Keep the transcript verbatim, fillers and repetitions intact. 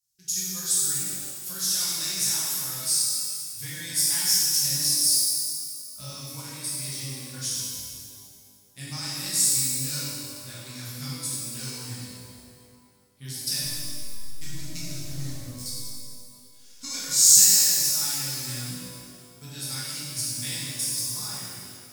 two, verse three, First John lays out for us various acid tests of what it is to be a genuine Christian. And by this we know that we have come to know him. Here's the test. If we keep his commandments. Whoever says, I know him, but does not keep his commandments, is a liar,